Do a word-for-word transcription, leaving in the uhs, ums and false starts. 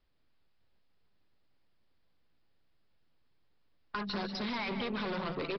আচ্ছা আচ্ছা, হ্যাঁ এটাই ভালো হবে।